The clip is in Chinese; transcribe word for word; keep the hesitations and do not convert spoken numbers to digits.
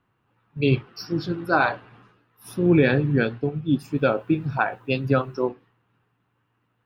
闵出生在苏联远东地区的滨海边疆州。